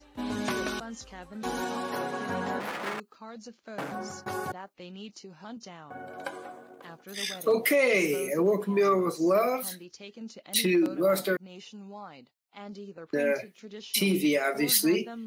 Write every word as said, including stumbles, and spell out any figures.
Once Kevin drew cards of foes that they need to hunt down. After the wedding, okay, and welcome you with love can be taken to, any to Lost Ark nationwide and either printed traditionally T V, obviously.